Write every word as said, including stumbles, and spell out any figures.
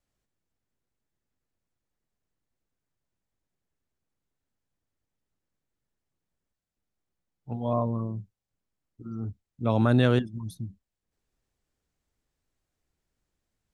Waouh. Euh, Leur maniérisme aussi.